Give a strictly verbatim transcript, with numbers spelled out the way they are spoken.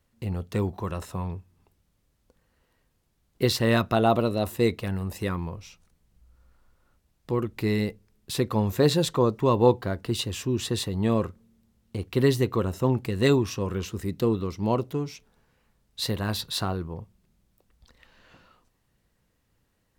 e no teu corazón. Esa é a palabra da fe que anunciamos. Porque se confesas coa túa boca que Xesús é Señor e crees de corazón que Deus o resucitou dos mortos, serás salvo.